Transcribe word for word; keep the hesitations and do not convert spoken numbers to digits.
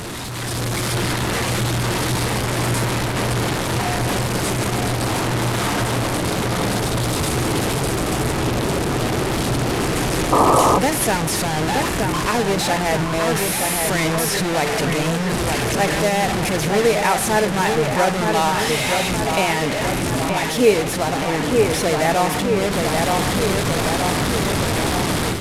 That sounds fun. That sounds. I wish I had more friends who like to game like that, because really outside of my brother-in-law and my kids, well, I don't really play that often. Play that often. Play that often.